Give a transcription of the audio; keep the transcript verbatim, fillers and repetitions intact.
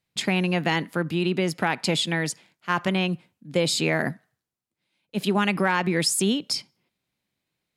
training event for beauty biz practitioners happening this year. If you want to grab your seat,